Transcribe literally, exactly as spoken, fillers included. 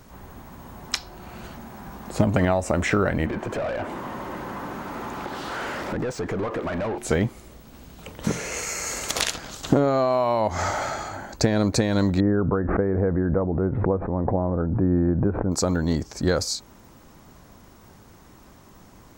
Something else I'm sure I needed to tell you. I guess I could look at my notes, eh? Oh, tandem, tandem gear, brake fade, heavier, double digits, less than one kilometer, the distance underneath, yes.